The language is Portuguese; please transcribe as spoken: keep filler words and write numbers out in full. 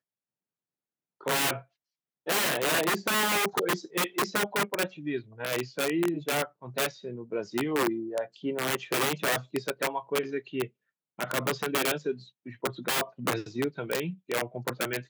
Claro. É, é, isso é o co isso isso é o corporativismo, né, isso aí já acontece no Brasil e aqui não é diferente, eu acho que isso até é uma coisa que acabou sendo herança dos de Portugal para o Brasil também, que é um comportamento